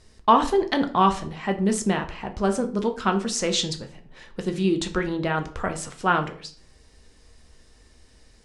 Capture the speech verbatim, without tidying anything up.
Often and often had Miss Mapp had pleasant little conversations with him, with a view to bringing down the price of flounders.